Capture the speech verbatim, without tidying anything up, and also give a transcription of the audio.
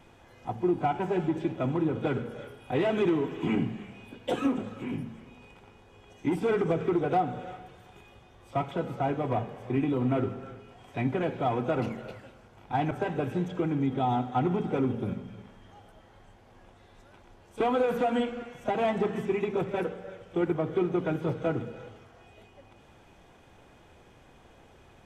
అప్పుడు కాకసాయి దీక్షిత్ తమ్ముడు చెప్తాడు, అయ్యా మీరు ఈశ్వరుడు భక్తుడు కదా, సాక్షాత్ సాయిబాబా షిరిడీలో ఉన్నాడు, శంకర యొక్క అవతారం, ఆయన ఒకసారి దర్శించుకోండి, మీకు అనుభూతి కలుగుతుంది. సోమదేవ స్వామి సరే అని చెప్పి షిరిడీకి వస్తాడు, తోటి భక్తులతో కలిసి వస్తాడు.